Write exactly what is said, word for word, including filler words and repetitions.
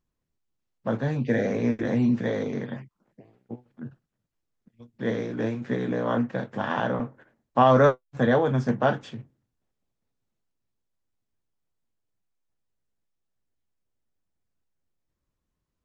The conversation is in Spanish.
Porque es increíble, es increíble. Increíble, es increíble, Barca, claro. Ahora estaría bueno ese parche.